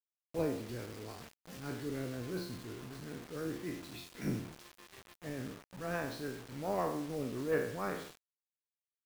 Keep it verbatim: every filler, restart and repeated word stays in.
play together a lot. And I'd go down there and listen to it. It was in the early fifties. And Brian said, tomorrow we're going to Red and White.